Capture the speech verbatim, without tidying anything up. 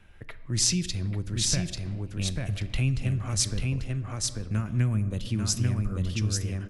received him with respect, received him with respect, and entertained him, entertained him hospitably, not knowing that he was the emperor that he was the emperor